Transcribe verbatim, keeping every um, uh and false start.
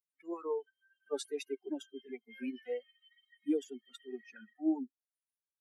Toro rostește cunoscutele cuvinte, eu sunt păstorul cel bun,